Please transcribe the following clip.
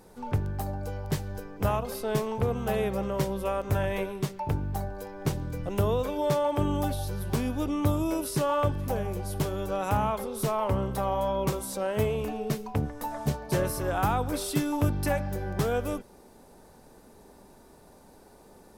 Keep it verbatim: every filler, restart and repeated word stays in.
Not a single neighbor knows our name. I know the woman wishes we would move someplace where the houses aren't all the same. Jessie, I wish you would take me where the